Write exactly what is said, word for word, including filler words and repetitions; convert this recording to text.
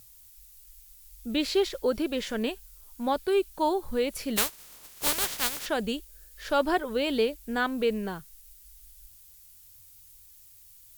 বিশেষ অধিবেশনে মতৈক্যও হয়েছিল, কোনও সাংসদই সভার ওয়েলে নামবেন না